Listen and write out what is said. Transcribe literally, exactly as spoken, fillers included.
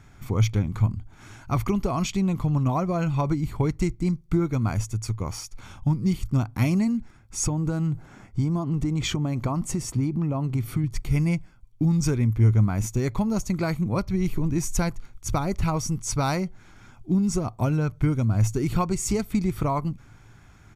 vorstellen kann. Aufgrund der anstehenden Kommunalwahl habe ich heute den Bürgermeister zu Gast. Und nicht nur einen, sondern jemanden, den ich schon mein ganzes Leben lang gefühlt kenne, unseren Bürgermeister. Er kommt aus dem gleichen Ort wie ich und ist seit zweitausendzwei unser aller Bürgermeister. Ich habe sehr viele Fragen